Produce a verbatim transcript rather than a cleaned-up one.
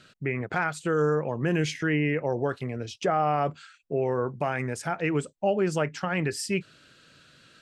being a pastor or ministry or working in this job or buying this house. It was always like trying to seek